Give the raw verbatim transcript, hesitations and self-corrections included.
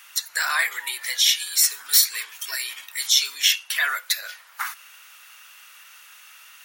The irony that she is a Muslim playing a Jewish character.